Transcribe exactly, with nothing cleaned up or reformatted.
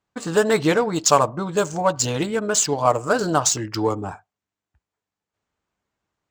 Ḥut d anagraw yettrebbi udabu azzayri ama s uɣerbaz neɣ s leǧwameɛ.